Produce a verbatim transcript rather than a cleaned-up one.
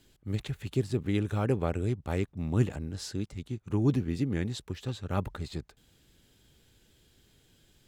مےٚ چھےٚ فکر ز وِیل گارڈ ورٲے بایک مٔلۍ اننہٕ سۭتۍ ہیٚکہ روٗد وِزِ میٲنس پشتس رب کھٔستھ۔